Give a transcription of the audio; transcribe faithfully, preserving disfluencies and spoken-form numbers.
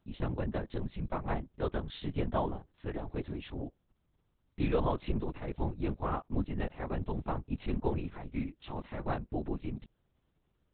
以相关的整形方案要等时间到了自然会推出。第六号轻度台风烟花目前在台湾东方一千公里海域朝台湾步步紧逼。